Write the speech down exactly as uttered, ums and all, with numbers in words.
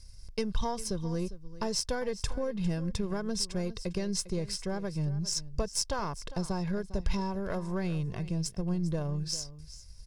Impulsively, I started toward him to remonstrate against the extravagance, but stopped as I heard the patter of rain against the windows.